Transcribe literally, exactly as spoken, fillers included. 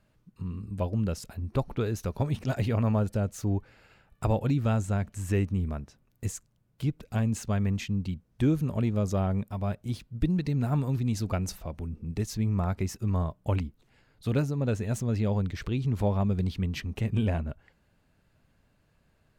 warum das ein Doktor ist, da komme ich gleich auch nochmal dazu. Aber Oliver sagt selten jemand. Es gibt ein, zwei Menschen, die dürfen Oliver sagen, aber ich bin mit dem Namen irgendwie nicht so ganz verbunden. Deswegen mag ich es immer Olli. So, das ist immer das Erste, was ich auch in Gesprächen vorhabe, wenn ich Menschen kennenlerne.